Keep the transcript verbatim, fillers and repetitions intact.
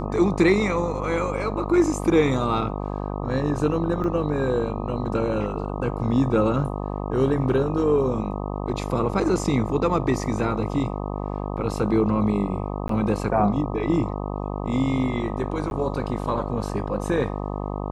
Um trem é, é, é uma coisa estranha lá. Mas eu não me lembro o nome, nome da, da comida lá. Eu lembrando, eu te falo, faz assim, eu vou dar uma pesquisada aqui para saber o nome, nome dessa Tá. comida aí. E depois eu volto aqui falar com você, pode ser?